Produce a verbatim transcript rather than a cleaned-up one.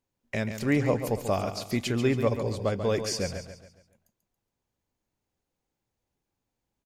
and Three Hopeful Thoughts feature lead vocals by Blake Sennett.